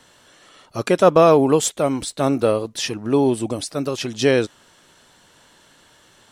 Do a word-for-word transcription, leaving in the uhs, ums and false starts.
הקטע הבא הוא לא סתם סטנדרט של בלוז, הוא גם סטנדרט של ג'אז.